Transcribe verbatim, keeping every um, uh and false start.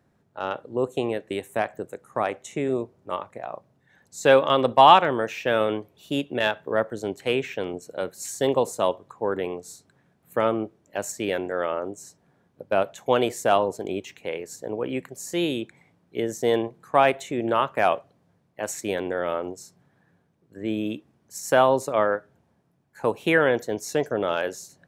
uh, looking at the effect of the C R Y two knockout. So on the bottom are shown heat map representations of single cell recordings from S C N neurons, about twenty cells in each case. And what you can see is in C R Y two knockout S C N neurons, the cells are coherent and synchronized